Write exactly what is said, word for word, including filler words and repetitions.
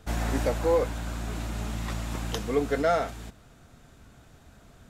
Tapi takut dia belum kena.